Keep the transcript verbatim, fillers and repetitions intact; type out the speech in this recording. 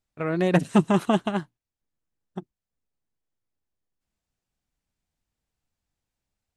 Ronera.